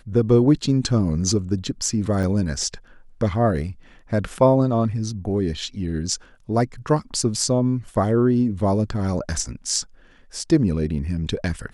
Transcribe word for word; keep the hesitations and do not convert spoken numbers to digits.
The bewitching tones of the gypsy violinist, Bahari, had fallen on his boyish ears like drops of some fiery, volatile essence, stimulating him to effort.